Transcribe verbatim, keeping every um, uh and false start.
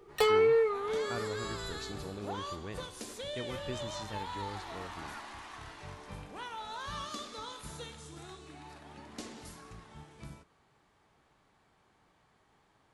True. Out of a hundred persons, only one can win. Yet what business is that of yours or of me?